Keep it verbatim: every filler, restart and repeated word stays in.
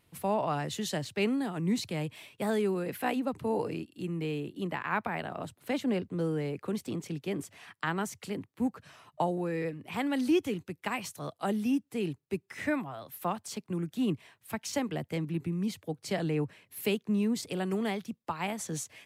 for og synes er spændende og nysgerrig. Jeg havde jo, før I var på, en, en der arbejder også professionelt med kunstig intelligens, Anders Klint Buch, og øh, han var lige delt begejstret og lige delt bekymret for teknologien. For eksempel, at den ville blive misbrugt til at lave fake news, eller nogle af alle de biases,